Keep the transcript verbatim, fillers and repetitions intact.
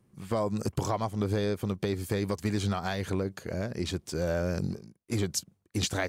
van het programma van de, van de P V V. Wat willen ze nou eigenlijk? Hè? Is het, uh, is het in strijd